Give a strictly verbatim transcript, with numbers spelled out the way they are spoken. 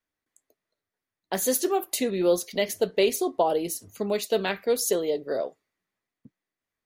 A system of tubules connects the basal bodies from which the macrocilia grow.